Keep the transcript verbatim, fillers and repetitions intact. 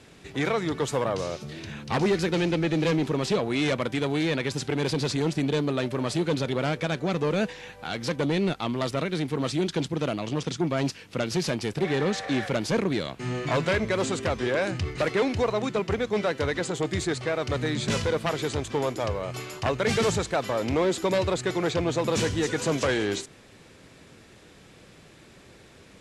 I Ràdio Costa Brava. Avui exactament també tindrem informació. Avui, a partir d'avui, en aquestes primeres sensacions, tindrem la informació que ens arribarà cada quart d'hora, exactament amb les darreres informacions que ens portaran els nostres companys Francesc Sánchez Trigueros i Francesc Rubió. El tren que no s'escapi, eh? Perquè un quart de vuit el primer contacte d'aquestes notícies que ara mateix Pere Farges ens comentava. El tren que no s'escapa no és com altres que coneixem nosaltres aquí, aquest Sant País.